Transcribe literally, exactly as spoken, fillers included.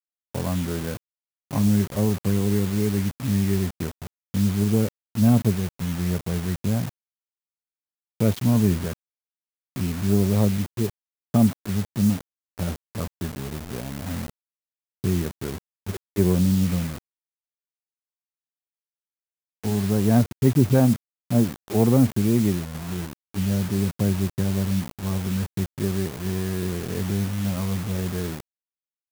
falan böyle. Amerika, Avrupa'ya oraya buraya da gitmeye gerek yok. Şimdi burada ne yapacaksın bu yapay zeka? Saçmalayacak. Biz orada halbuki tam zıttını kastediyoruz yani. Hani şey yapıyoruz. İroni mironi. Orada yani peki sen hani oradan şuraya geliyorsun. Dünyada yapay zekaların bazı meslekleri e, ellerinden alacağıyla